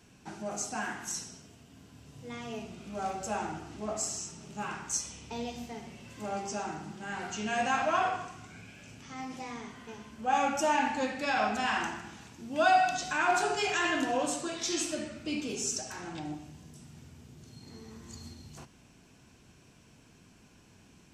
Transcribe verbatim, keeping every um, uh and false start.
What's that? Lion. Well done. What's that? Elephant. Well done. Now, do you know that one? Panda. Well done, good girl. Now, which, out of the animals, which is the biggest animal?